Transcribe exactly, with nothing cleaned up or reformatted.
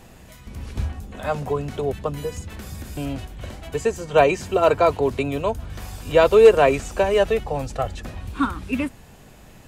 I am going to open this. Hmm. This is rice flour का coating, you know. या तो ये rice का है या तो ये corn starch का है. हाँ, it is.